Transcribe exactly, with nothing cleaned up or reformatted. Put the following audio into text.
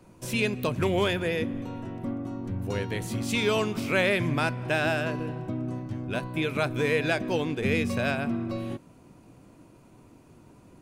ciento nueve fue decisión rematar las tierras de la Condesa.